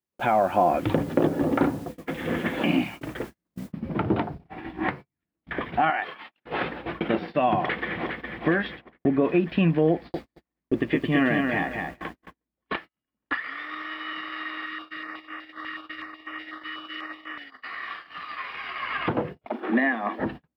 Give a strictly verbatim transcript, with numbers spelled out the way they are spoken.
Power hog. Alright, the saw. First, we'll go eighteen volts with the fifteen hundred amp pad. Now,